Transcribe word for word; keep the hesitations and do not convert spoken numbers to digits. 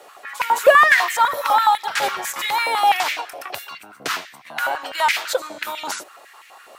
Trying so hard to understand. I've got to know.